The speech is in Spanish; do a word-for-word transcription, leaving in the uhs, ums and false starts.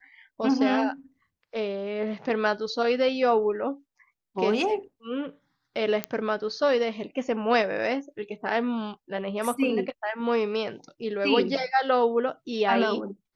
O sea, Ujú. eh, el espermatozoide y óvulo, que Oye, según el espermatozoide es el que se mueve, ¿ves? El que está en, la energía masculina que sí, está en movimiento. Y luego llega sí, el óvulo y a la ahí